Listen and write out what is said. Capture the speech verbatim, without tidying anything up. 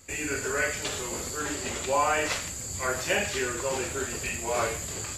Either direction, so it was thirty feet wide. Our tent here is only thirty feet wide.